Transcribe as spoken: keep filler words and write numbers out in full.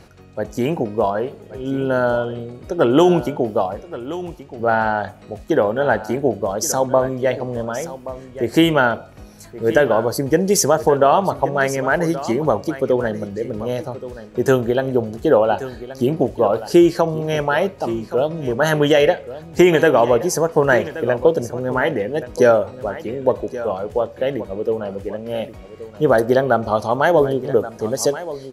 và chuyển cuộc gọi là tức là luôn chuyển cuộc gọi, tức là luôn chuyển cuộc và một chế độ nữa là chuyển cuộc gọi sau bao nhiêu giây không nghe máy. Thì khi mà người ta gọi vào sim chính chiếc smartphone đó mà không ai nghe máy, nó chỉ chuyển vào chiếc photo này mình để mình nghe thôi. Thì thường Kỳ Lân dùng chế độ là chuyển cuộc gọi khi không nghe máy tầm cỡ mười mấy hai mươi giây đó. Khi người ta gọi vào chiếc smartphone này, Kỳ Lân cố tình không nghe máy để nó chờ và chuyển qua cuộc gọi qua cái điện thoại photo này mà Kỳ Lân nghe. Như vậy Kỳ Lân làm thoại thoải mái bao nhiêu cũng được thì nó sẽ